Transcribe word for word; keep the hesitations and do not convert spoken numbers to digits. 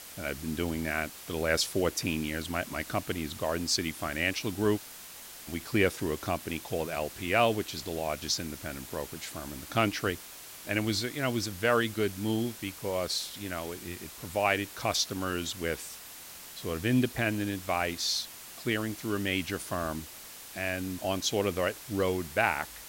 And I've been doing that for the last fourteen years. My, my company is Garden City Financial Group. We clear through a company called L P L, which is the largest independent brokerage firm in the country. And it was, you know, it was a very good move because, you know, it, it provided customers with sort of independent advice, clearing through a major firm, and on sort of the road back,